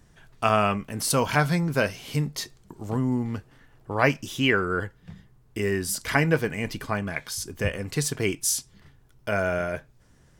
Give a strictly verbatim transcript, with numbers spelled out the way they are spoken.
Um, and so having the hint room right here is kind of an anticlimax that anticipates uh,